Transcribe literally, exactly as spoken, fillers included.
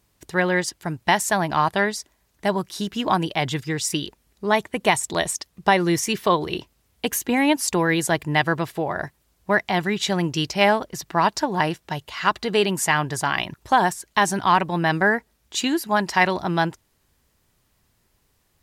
Thrillers from best-selling authors that will keep you on the edge of your seat, like The Guest List by Lucy Foley. Experience stories like never before, where every chilling detail is brought to life by captivating sound design. Plus, as an Audible member, choose one title a month.